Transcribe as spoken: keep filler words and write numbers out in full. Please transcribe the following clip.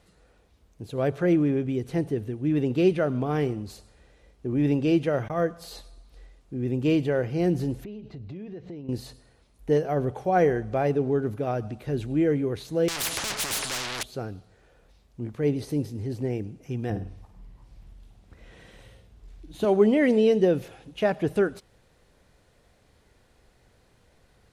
And so I pray we would be attentive, that we would engage our minds, that we would engage our hearts, we would engage our hands and feet to do the things that are required by the Word of God, because we are your slaves by your Son. We pray these things in His name. Amen. So we're nearing the end of chapter thirteen.